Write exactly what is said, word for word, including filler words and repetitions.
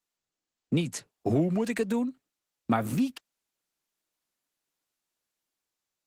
Niet hoe moet ik het doen, maar wie